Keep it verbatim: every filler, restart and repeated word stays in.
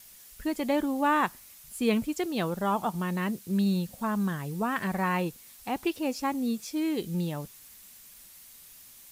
เพื่อจะได้รู้ว่าเสียงที่เจ้าเหมียวร้องออกมานั้นมีความหมายว่าอะไรแอปพลิเคชันนี้ชื่อเหมียว